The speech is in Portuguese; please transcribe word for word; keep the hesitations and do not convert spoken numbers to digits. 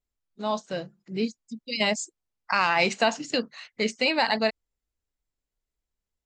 Nossa, desde que tu conhece. Ah, está assistindo. Eles têm vários. Agora,